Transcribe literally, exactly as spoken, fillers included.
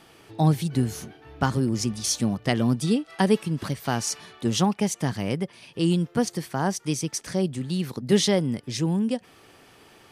Envie de vous, paru aux éditions Talendier, avec une préface de Jean Castarède et une postface des extraits du livre d'Eugène Jung,